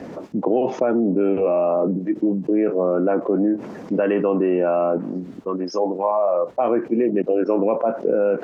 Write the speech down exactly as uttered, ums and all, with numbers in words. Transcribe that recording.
gros fan de euh, découvrir euh, l'inconnu, d'aller dans des euh, dans des endroits euh, pas reculés, mais dans des endroits pas euh,